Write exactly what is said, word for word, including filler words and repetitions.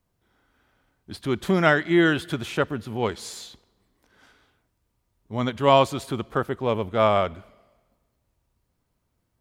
is to attune our ears to the shepherd's voice, the one that draws us to the perfect love of God,